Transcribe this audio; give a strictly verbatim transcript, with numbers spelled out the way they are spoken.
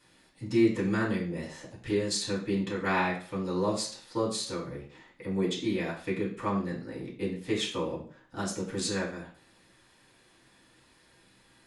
Indeed, the Manu myth appears to have been derived from the lost flood story in which Ea figured prominently in fish form as the preserver.